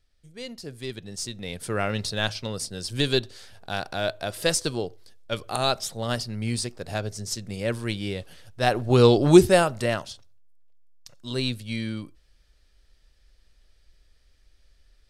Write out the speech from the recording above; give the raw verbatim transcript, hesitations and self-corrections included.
We've been to Vivid in Sydney, and for our international listeners, Vivid, uh, a, a festival of arts, light and music that happens in Sydney every year that will, without doubt, leave you